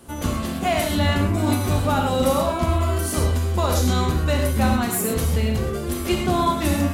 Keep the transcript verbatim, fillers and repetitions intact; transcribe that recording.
Ele é muito valoroso, pois não perca mais seu tempo e tome um